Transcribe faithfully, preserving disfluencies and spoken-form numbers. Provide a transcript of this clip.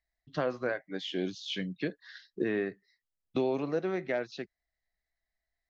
Bu tarzda yaklaşıyoruz çünkü. Ee, doğruları ve gerçekleri